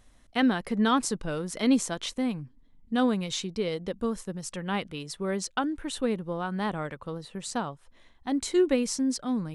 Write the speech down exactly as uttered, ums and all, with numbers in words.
Emma could not suppose any such thing, knowing as she did that both the Mister Knightleys were as unpersuadable on that article as herself, and two basins only